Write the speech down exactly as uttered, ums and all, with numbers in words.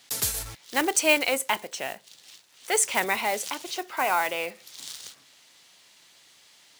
Number ten is aperture. This camera has aperture priority.